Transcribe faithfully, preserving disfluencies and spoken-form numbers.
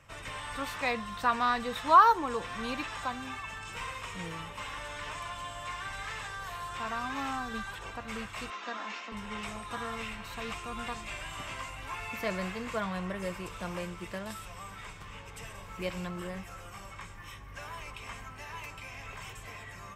Terus kayak sama Joshua mulu mirip kan. hmm. Sekarang mah terlicik kan, astagfirullah, tersaiton ter Seventeen kurang member gak sih? Tambahin kita lah biar enam belas.